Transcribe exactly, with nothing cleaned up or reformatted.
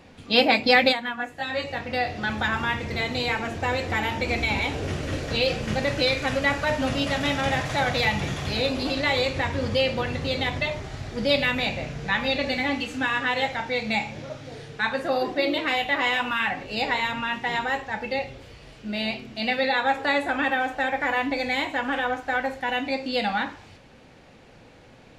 ඒ රැකියාවට යන අවස්ථාවෙත් අපිට මම පහ මාට විතර යන්නේ. ඒ අවස්ථාවෙත් කරන්ට් එක නැහැ. ඒ මොකද කේක් හඳුනක්වත් නොපී තමයි මම රස්සාවට යන්නේ. ඒෙන් ගිහිල්ලා ඒත් අපි උදේ බොන්න තියෙන අපිට උදේ නවයට. නවයට දෙනකන් කිසිම ආහාරයක් අපේ නැහැ. අපේ සෝප් වෙන්නේ හයට හය මාරට. ඒ හය මාරට යවත් අපිට මේ එන වෙල අවස්ථාවේ සමහර අවස්ථාවට කරන්ට් එක නැහැ. සමහර අවස්ථාවට කරන්ට් එක තියෙනවා.